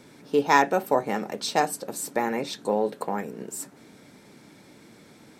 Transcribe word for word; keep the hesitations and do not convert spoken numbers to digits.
He had before him a chest of Spanish gold coins.